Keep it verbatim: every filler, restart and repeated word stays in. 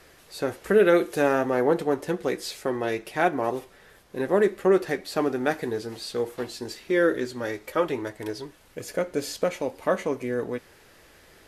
So I've printed out uh, my one-to-one templates from my C A D model, and I've already prototyped some of the mechanisms. So for instance, here is my counting mechanism. It's got this special partial gear which